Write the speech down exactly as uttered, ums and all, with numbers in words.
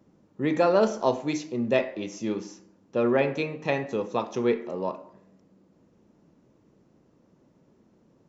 regardless of which index is used the ranking tend to fluctuate a lot